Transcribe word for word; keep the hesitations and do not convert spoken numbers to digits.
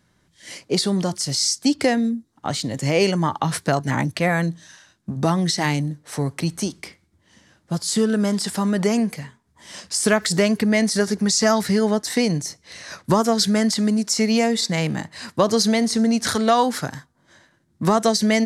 is omdat ze stiekem, als je het helemaal afpelt naar een kern, bang zijn voor kritiek. Wat zullen mensen van me denken? Straks denken mensen dat ik mezelf heel wat vind. Wat als mensen me niet serieus nemen? Wat als mensen me niet geloven? Wat als mensen